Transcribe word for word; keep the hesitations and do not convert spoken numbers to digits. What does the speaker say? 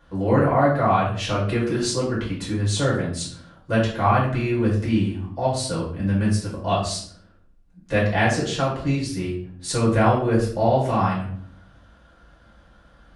The Lord our God shall give this liberty to his servants. Let God be with thee also in the midst of us, that as it shall please thee, so thou with all thine